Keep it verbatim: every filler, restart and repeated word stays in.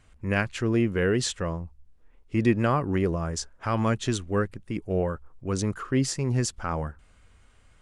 Naturally very strong, he did not realize how much his work at the oar was increasing his power.